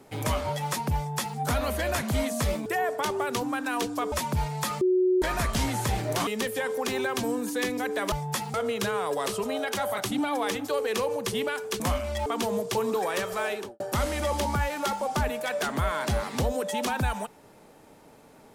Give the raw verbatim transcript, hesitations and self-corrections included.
Kano fena kissing, te papa no mana upapa. Fena kissing, inefia kulila munsenga taba. Amina wasumina kafatima walinto belo mutima. Pamo mukondo wa ya vairu. Amiro mumailo hapo bali katamana. Momutima na mwa.